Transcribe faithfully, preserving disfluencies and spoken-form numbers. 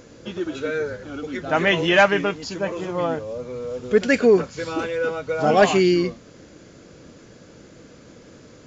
Tam je díra, by byl při taky, vole. Pytliku. Zavaší.